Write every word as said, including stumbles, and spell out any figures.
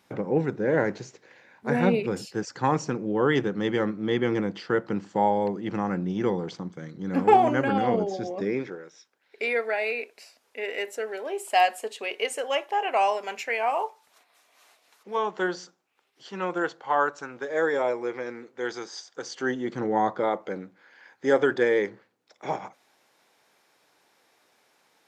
But over there, I just I have, Right. like, this constant worry that maybe I'm maybe I'm gonna trip and fall even on a needle or something, you know? You Oh never know, it's just no. dangerous. You're right. It, it's a really sad situation. Is it like that at all in Montreal? Well, there's you know, there's parts in the area I live in, there's a, s- a street you can walk up, and the other day, oh,